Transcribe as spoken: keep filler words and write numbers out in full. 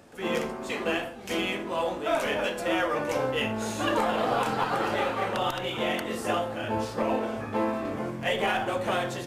She left me lonely with a terrible itch. Take your money and your self-control. Ain't got no conscience.